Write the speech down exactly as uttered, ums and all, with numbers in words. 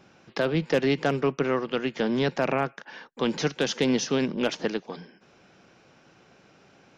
Eta bi eta erdietan Ruper Ordorika oñatarrak kontzertua eskaini zuen Gaztelekuan.